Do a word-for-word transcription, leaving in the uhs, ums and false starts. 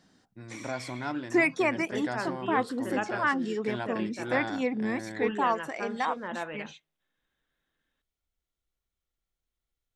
razonable, ¿no? Türkiye'de En este ilk Türk caso, Partili como seçim la, hangi yıl en la yapılmıştır? película yirmi üç, eh, kırk Julia, la altı, elli, canción, altmış ahora bir. verás.